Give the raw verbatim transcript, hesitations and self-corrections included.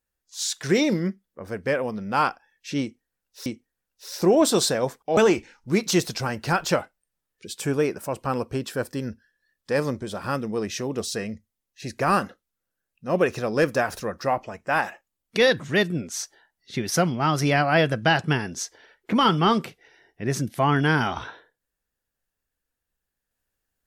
Scream? I've had a better one than that. She, she throws herself. Willie reaches to try and catch her. But it's too late. The first panel of page fifteen. Devlin puts a hand on Willie's shoulder saying, she's gone. Nobody could have lived after a drop like that. Good riddance. She was some lousy ally of the Batman's. Come on, Monk. It isn't far now.